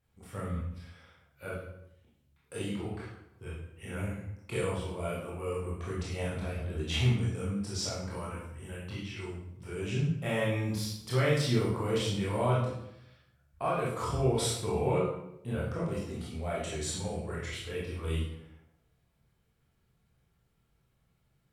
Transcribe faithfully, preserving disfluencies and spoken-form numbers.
from a ebook that, you know, girls all over the world were printing out and taking to the gym with them to some kind of, you know, digital version. And to answer your question, Neil, I'd, I'd of course thought, you know, probably thinking way too small retrospectively,